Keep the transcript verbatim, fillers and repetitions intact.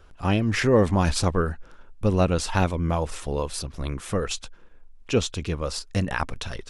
I am sure of my supper, but let us have a mouthful of something first, just to give us an appetite."